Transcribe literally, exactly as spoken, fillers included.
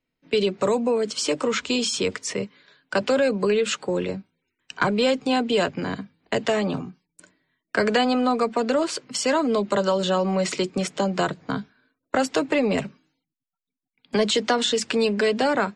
перепробовать все кружки и секции, которые были в школе. Объять необъятное — это о нем. Когда немного подрос, все равно продолжал мыслить нестандартно. Простой пример. Начитавшись книг Гайдара,